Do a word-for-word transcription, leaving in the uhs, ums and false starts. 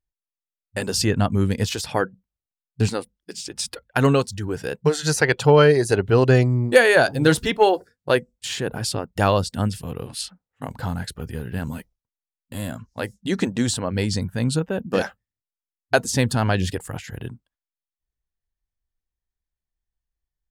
and to see it not moving, it's just hard. There's no, it's, it's, I don't know what to do with it. Was it just like a toy? Is it a building? Yeah, yeah. And there's people like, shit, I saw Dallas Dunn's photos from Con Expo the other day. I'm like, damn, like you can do some amazing things with it, but yeah. at the same time, I just get frustrated.